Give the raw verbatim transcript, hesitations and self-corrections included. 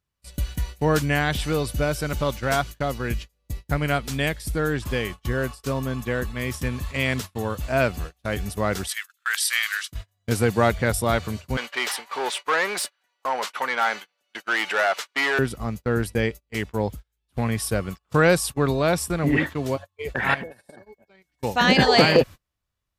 for Nashville's best N F L draft coverage coming up next Thursday. Jared Stillman, Derek Mason, and forever Titans wide receiver Chris Sanders as they broadcast live from Twin Peaks and Cool Springs, home of twenty-nine degree draft beers on Thursday, April twenty-seventh. Chris, we're less than a week away. I'm so thankful. Finally. I'm